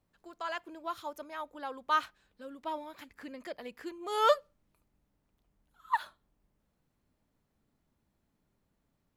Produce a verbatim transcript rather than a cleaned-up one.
กูตอนแรกกูนึกว่าเขาจะไม่เอากูแล้วรู้ปะแล้วรู้ปะว่าคืนนั้นเกิดอะไรขึ้นมึง